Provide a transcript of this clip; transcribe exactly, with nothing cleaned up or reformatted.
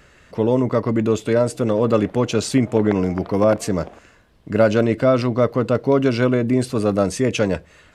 kolonu kako bi dostojanstveno odali počast svim poginulim Vukovarcima. Građani kažu kako također žele jedinstvo za dan sjećanja,